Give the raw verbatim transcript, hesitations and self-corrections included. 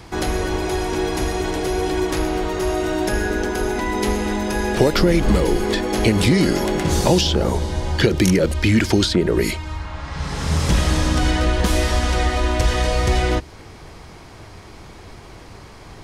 Portrait mode, and you also could be a beautiful scenery.